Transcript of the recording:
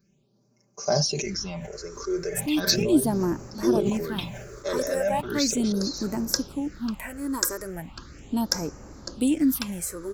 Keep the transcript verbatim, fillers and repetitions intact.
Classic examples include the concatenal, Lilliput, and N M Brucellosis. उदांस्रिखौ हमथानो नाजादोंमोन नाथाय बे ओनसोलनि सुबुं